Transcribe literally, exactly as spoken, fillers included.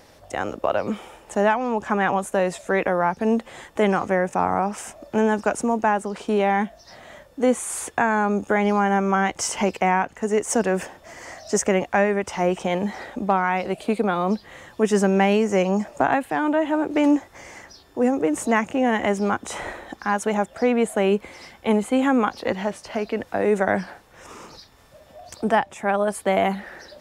down the bottom. So that one will come out once those fruit are ripened. They're not very far off. And then I've got some more basil here. This um, Brandywine I might take out because it's sort of just getting overtaken by the cucamelon, which is amazing. But I found I haven't been, we haven't been snacking on it as much as we have previously, and you see how much it has taken over that trellis there.